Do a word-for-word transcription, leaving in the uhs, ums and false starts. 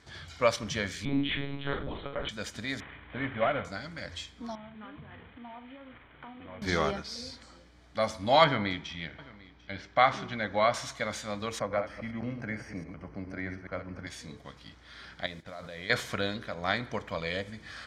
Próximo dia vinte, a partir das treze, treze horas, né, Beth? nove horas. Das nove ao meio-dia. É o espaço de negócios que era Senador Salgado Filho cento e trinta e cinco. Eu estou com treze por causa do cento e trinta e cinco aqui. A entrada é franca, lá em Porto Alegre.